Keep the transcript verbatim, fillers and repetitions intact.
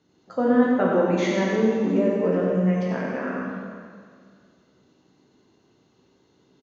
کند و با بی‌شرمی گوید گناهی نکرده‌ام.